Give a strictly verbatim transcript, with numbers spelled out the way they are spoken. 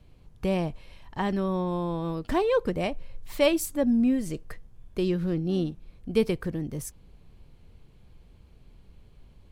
で、あのー、慣用句で face the music っていう風に出てくるんです。